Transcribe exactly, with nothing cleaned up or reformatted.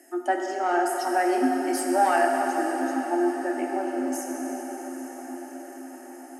un tas de livres à se trimballer. Et souvent, à la fin, je, je prends mon truc avec moi, je le laisse.